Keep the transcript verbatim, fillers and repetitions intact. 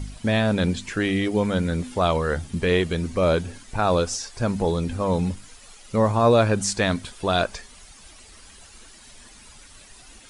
Man and tree, woman and flower, babe and bud, palace, temple and home, Norhala had stamped flat.